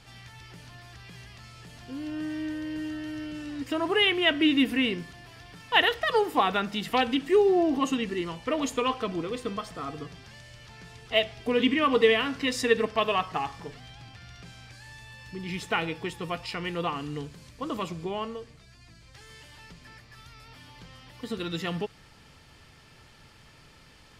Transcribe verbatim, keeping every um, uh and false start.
Mm, sono pure i miei ability free. Ah, in realtà non fa tantissimo, fa di più coso di prima. Però questo locca pure, questo è un bastardo. Eh, quello di prima poteva anche essere droppato l'attacco. Quindi ci sta che questo faccia meno danno. Quando fa su Gohan? Questo credo sia un po'...